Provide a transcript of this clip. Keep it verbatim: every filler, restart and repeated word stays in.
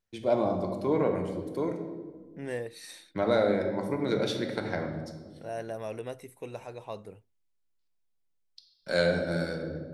مش بقى انا دكتور ولا مش دكتور؟ ماشي. ما لا يعني المفروض ما تبقاش ليك في الحيوانات. لا لا، معلوماتي في كل حاجة حاضرة. آه